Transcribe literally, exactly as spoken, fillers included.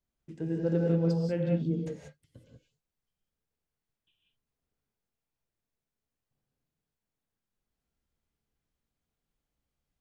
Entonces no le podemos poner Julieta.